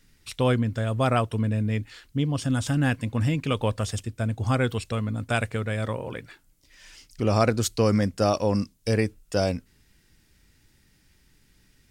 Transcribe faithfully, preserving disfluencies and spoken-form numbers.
toiminta ja varautuminen, niin millaisena sä näet niin kuin henkilökohtaisesti tämän niin kuin harjoitustoiminnan tärkeyden ja roolin? Kyllä harjoitustoiminta on erittäin